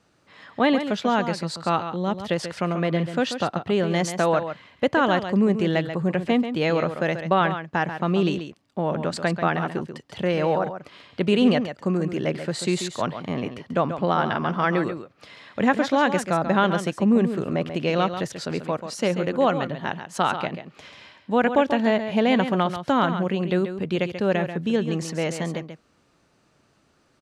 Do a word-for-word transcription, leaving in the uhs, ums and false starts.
Och enligt förslaget så ska Lappträsk från och med den första april nästa år betala ett kommuntillägg på hundrafemtio euro för ett barn per familj. Och då ska inte barnet ha fyllt tre år. Det blir inget kommuntillägg för syskon enligt de planer man har nu. Och det här förslaget ska behandlas i kommunfullmäktige i Lappträsk så vi får se hur det går med den här saken. Vår reporter Helena von Alftan, hon ringde upp direktören för bildningsväsendet